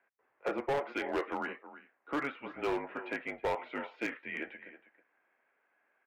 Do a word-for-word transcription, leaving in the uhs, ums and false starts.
As a boxing referee, Curtis was known for taking boxers' safety into consideration.